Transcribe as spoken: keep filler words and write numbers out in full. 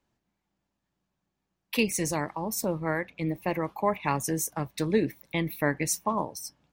Cases are also heard in the federal courthouses of Duluth and Fergus Falls.